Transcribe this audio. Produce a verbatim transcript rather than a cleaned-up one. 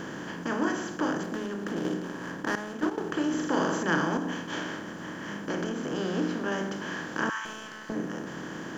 And what sports do you play? I don't play sports now at this age, but I